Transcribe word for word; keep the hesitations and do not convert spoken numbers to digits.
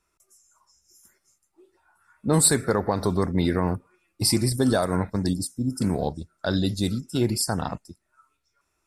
Non seppero quanto dormirono, e si risvegliarono con degli spiriti nuovi, alleggeriti e risanati.